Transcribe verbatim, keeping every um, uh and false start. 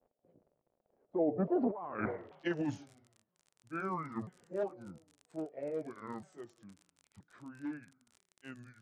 So this is why it was very important for all the ancestors to create in these